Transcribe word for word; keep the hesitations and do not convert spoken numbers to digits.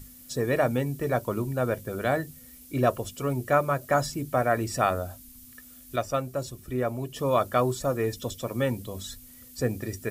severamente la columna vertebral y la postró en cama casi paralizada. La santa sufría mucho a causa de estos tormentos, se entristeció